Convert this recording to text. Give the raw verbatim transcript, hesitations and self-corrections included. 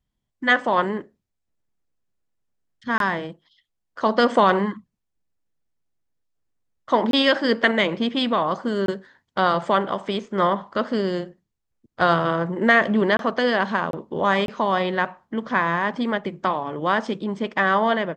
หน้าฟอนต์ใช่เคาน์เตอร์ฟอนต์ของพี่ก็คือตำแหน่งที่พี่บอกก็คือเอ่อฟอนต์ออฟฟิศเนาะก็คือเอ่อหน้าอยู่หน้าเคาน์เตอร์อะค่ะไว้คอยรับลูกค้าที่มาติดต่อหรือว่าเช็คอินเช็คเอาท์อะไรแบบ